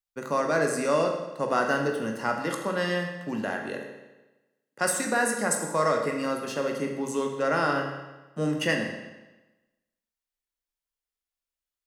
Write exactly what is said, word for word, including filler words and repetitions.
به کاربر زیاد تا بعداً بتونه تبلیغ کنه، پول در بیاره. پس توی بعضی کسب و کارها که نیاز به شبکه بزرگ دارن ممکنه